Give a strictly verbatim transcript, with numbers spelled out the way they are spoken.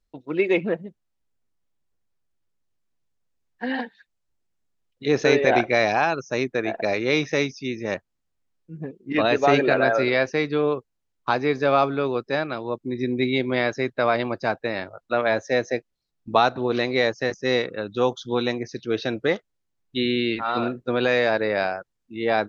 भूल ही गई मैं। ये तो सही यार, तरीका है यार, सही तरीका है, यही सही चीज है। ये और ऐसे ही दिमाग करना लड़ा है चाहिए, ऐसे ही जो हाजिर जवाब लोग होते हैं ना, वो अपनी जिंदगी में ऐसे ही तबाही मचाते हैं, मतलब ऐसे ऐसे बात बोलेंगे, ऐसे ऐसे जोक्स बोलेंगे सिचुएशन पे कि तुम हाँ। तुम्हें लगे अरे यार ये